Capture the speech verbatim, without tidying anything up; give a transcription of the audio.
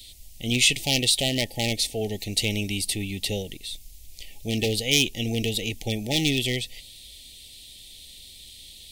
and you should find a StarMechatronics folder containing these two utilities. Windows eight and Windows eight point one users